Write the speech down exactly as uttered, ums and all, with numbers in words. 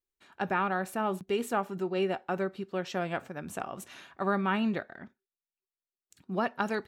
about ourselves based off of the way that other people are showing up for themselves. A reminder, what other